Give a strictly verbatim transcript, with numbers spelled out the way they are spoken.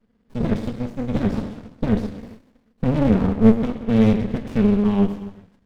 of